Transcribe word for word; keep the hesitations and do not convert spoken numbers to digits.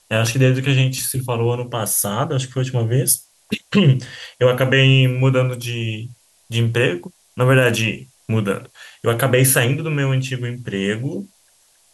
Eu acho que desde que a gente se falou ano passado, acho que foi a última vez, eu acabei mudando de, de emprego. Na verdade, mudando. Eu acabei saindo do meu antigo emprego